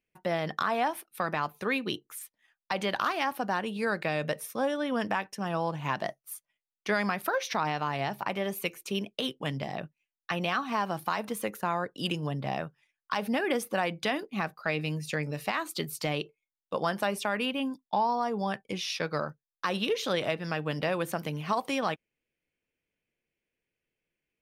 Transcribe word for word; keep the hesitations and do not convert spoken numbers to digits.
been I F for about three weeks. I did I F about a year ago, but slowly went back to my old habits. During my first try of I F, I did a sixteen eight window. I now have a five to six hour eating window. I've noticed that I don't have cravings during the fasted state, but once I start eating, all I want is sugar. I usually open my window with something healthy like